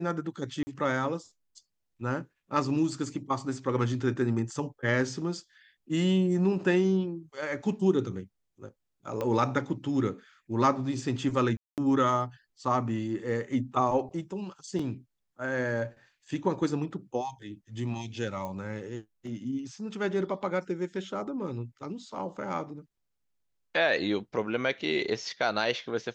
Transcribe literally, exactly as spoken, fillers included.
nada educativo para elas, né? As músicas que passam desse programa de entretenimento são péssimas e não tem é, cultura também, né? O lado da cultura, o lado do incentivo à leitura, sabe, é, e tal. Então, assim, é, fica uma coisa muito pobre de modo geral, né? E, e- e se não tiver dinheiro para pagar a T V fechada, mano, tá no sal, ferrado, né? É, e o problema é que esses canais que você